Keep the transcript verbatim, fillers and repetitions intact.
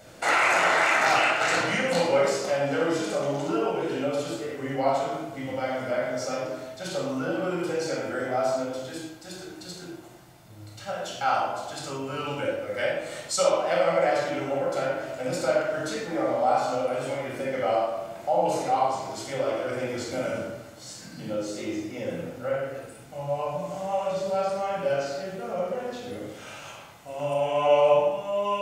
Beautiful voice, and there was just a little bit, you know, it's just, were you watching people back in the back of the site? Just a little bit of intensity on the very last note, just, just, just a touch out, just a little bit, okay? So, Evan, I'm going to ask you to do it one more time, and this time, particularly on the last note, I just want you to think about almost the opposite. Just feel like everything is kind of, you know, stays in, right? Oh, oh, just the last line, that's it, oh, right, you. Oh.